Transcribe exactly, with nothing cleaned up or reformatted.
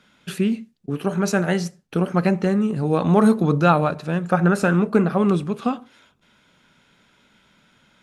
فيه وتروح مثلا عايز تروح مكان تاني، هو مرهق وبتضيع وقت، فاهم؟ فاحنا مثلا ممكن نحاول نظبطها.